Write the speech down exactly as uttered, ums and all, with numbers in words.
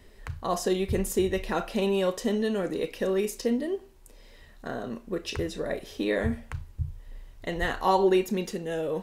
Also, you can see the calcaneal tendon or the Achilles tendon, um, which is right here. And that all leads me to know